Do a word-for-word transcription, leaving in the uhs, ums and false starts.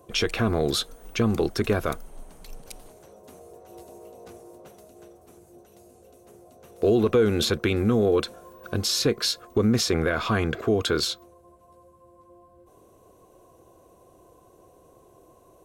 camels jumbled together. All the bones had been gnawed, and six were missing their hind quarters.